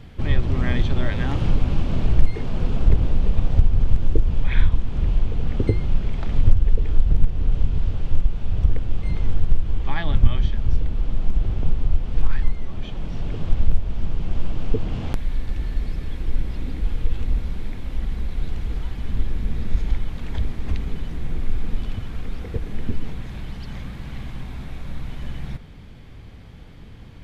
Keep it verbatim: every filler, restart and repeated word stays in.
Fans moving around each other right now. Wow. Violent motions. Violent motions.